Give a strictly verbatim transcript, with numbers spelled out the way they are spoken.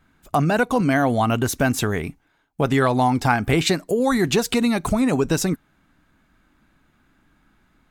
a medical marijuana dispensary. Whether you're a longtime patient or you're just getting acquainted with this